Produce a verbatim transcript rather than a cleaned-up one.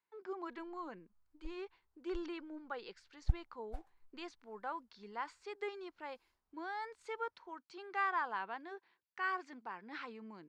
आं गोमोदोंमोन दि दिल्ली मुम्बाइ एक्सप्रेसवेखौ डेशब'र्डआव गिलाससे दैनिफ्राय मोनसेबो थरथिं गारालाबानो कारजों बारनो हायोमोन!